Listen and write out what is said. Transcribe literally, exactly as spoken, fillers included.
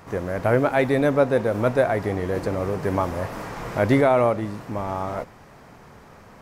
တင်မယ်ဒါပေမဲ့ item နဲ့ပတ်သက်တဲ့ method item တွေလည်းကျွန်တော်တို့တင်ပါမယ်အဓိကတော့ဒီမှာ